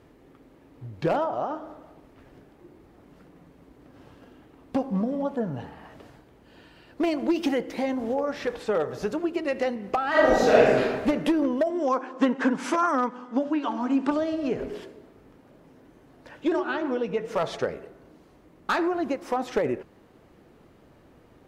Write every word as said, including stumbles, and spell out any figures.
Duh. But more than that. Man, we could attend worship services and we could attend Bible studies that do more than confirm what we already believe. You know, I really get frustrated. I really get frustrated